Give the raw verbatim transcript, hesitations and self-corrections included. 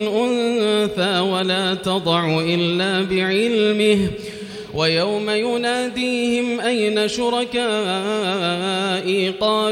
أنثى ولا تضع إلا بعلمه ويوم يناديهم أين شركائي قالوا